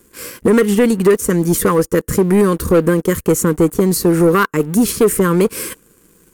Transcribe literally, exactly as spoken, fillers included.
Le match de Ligue deux de samedi soir au Stade Tribu entre Dunkerque et Saint-Étienne se jouera à guichet fermé.